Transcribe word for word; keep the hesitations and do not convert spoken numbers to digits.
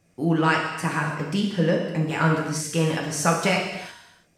or like to have a deeper look and get under the skin of a subject,